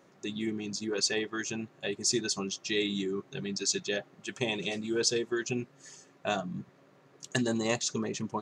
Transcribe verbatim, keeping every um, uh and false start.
The U means U S A version. Uh, you can see this one's J U. That means it's a J Japan and U S A version. Um, and then the exclamation point